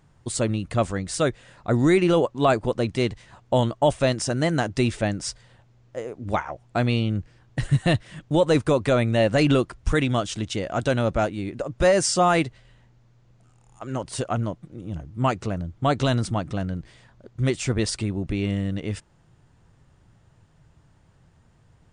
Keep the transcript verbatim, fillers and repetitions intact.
also need covering. So I really lo- like what they did on offense, and then that defense. Uh, wow. I mean, what they've got going there, they look pretty much legit. I don't know about you. Bears side, I'm not, I'm not, you know, Mike Glennon. Mike Glennon's Mike Glennon. Mitch Trubisky will be in if